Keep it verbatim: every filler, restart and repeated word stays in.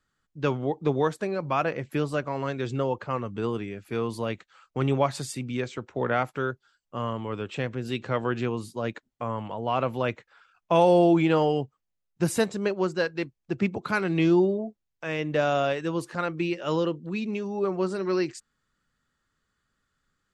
the the worst thing about it, it feels like online there's no accountability. It feels like when you watch the C B S report after, um, or the Champions League coverage, it was like um a lot of like, oh, you know, the sentiment was that the the people kind of knew, and uh, it was kind of be a little we knew and wasn't really.